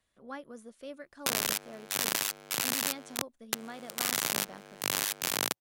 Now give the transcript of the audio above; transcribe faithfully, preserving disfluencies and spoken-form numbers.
White was the favorite color of the fairy tree, and began to hope that he might at last bring back the fruit.